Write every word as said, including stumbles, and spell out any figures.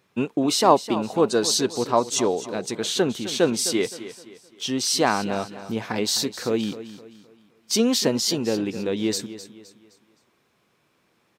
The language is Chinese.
嗯无酵饼或者是葡萄酒呃这个圣体圣血之下呢，你还是可以精神性的领了耶稣。